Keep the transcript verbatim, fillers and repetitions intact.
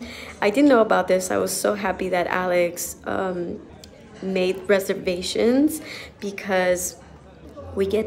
I didn't know about this. I was so happy that Alex um, made reservations because we get